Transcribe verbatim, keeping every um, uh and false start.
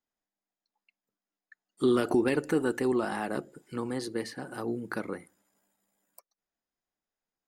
La coberta de teula àrab només vessa a un carrer.